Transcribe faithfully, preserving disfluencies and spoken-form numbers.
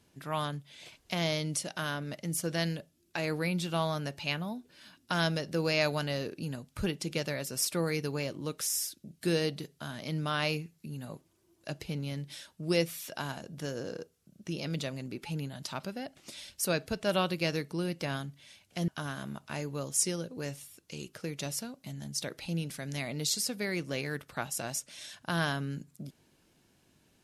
drawn. And, um, and so then I arrange it all on the panel, um, the way I want to, you know, put it together as a story, the way it looks good, uh, in my, you know, opinion with, uh, the, the image I'm going to be painting on top of it. So I put that all together, glue it down, and, um, I will seal it with a clear gesso and then start painting from there. And it's just a very layered process. Um,